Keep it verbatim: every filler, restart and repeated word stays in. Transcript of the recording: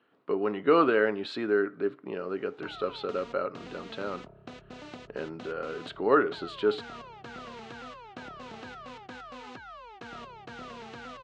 But when you go there and you see their, they've, you know, they got their stuff set up out in downtown, and uh, it's gorgeous. It's just